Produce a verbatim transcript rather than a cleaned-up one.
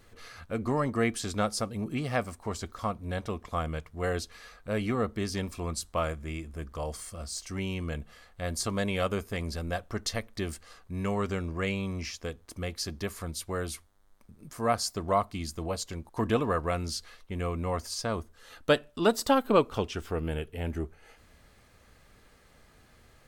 Uh, growing grapes is not something we have, of course, a continental climate, whereas uh, Europe is influenced by the the Gulf uh, Stream and and so many other things, and that protective northern range that makes a difference. Whereas for us, the Rockies, the Western Cordillera runs, you know, north-south. But let's talk about culture for a minute, Andrew.